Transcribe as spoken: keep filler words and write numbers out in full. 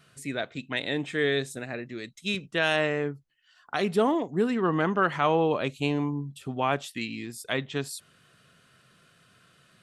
See, that piqued my interest and I had to do a deep dive. I don't really remember how I came to watch these. I just